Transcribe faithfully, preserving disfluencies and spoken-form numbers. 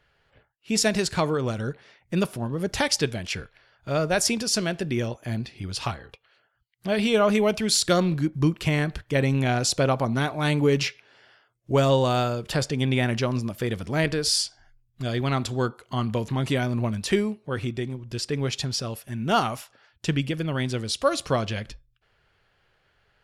He sent his cover letter in the form of a text adventure. Uh, that seemed to cement the deal, and he was hired. Uh, he, you know, he went through Scum boot camp, getting uh, sped up on that language, while uh, testing Indiana Jones and the Fate of Atlantis. Uh, he went on to work on both Monkey Island one and two, where he ding- distinguished himself enough to be given the reins of his first project,